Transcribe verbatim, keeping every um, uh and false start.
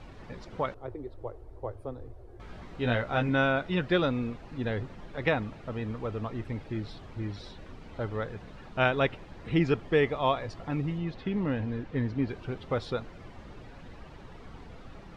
It's quite, I think it's quite quite funny, you know. And uh, you know, Dylan, you know, again, I mean, whether or not you think he's he's overrated, uh, like he's a big artist, and he used humor in his, in his music to express certain